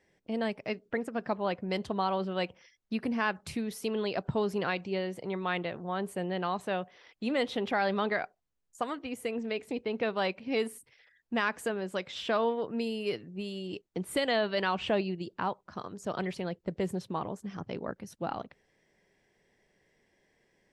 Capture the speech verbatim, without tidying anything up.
And like, it brings up a couple like mental models of like, you can have two seemingly opposing ideas in your mind at once. And then also you mentioned Charlie Munger. Some of these things makes me think of like his maxim is like, show me the incentive and I'll show you the outcome. So understand like the business models and how they work as well. Like,